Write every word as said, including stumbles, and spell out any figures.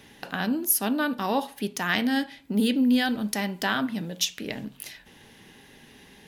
an, sondern auch, wie deine Nebennieren und dein Darm hier mitspielen.